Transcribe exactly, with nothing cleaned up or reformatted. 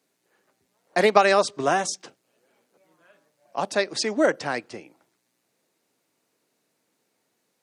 Anybody else blessed? I'll tell you, see, we're a tag team.